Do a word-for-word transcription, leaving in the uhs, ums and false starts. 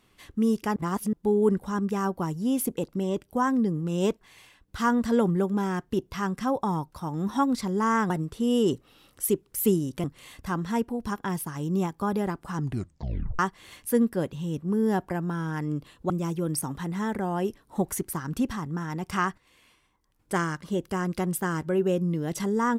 มีกระดานปูนความยาวกว่ายี่สิบเอ็ดเมตรกว้างหนึ่งเมตรพังถล่มลงมาปิดทางเข้าออกของห้องชั้นล่างวันที่สิบสี่กันทำให้ผู้พักอาศัยเนี่ยก็ได้รับความเดือดร้อนซึ่งเกิดเหตุเมื่อประมาณกันยายนสองพันห้าร้อยหกสิบสามที่ผ่านมานะคะจากเหตุการณ์กันศาสตร์บริเวณเหนือชั้นล่าง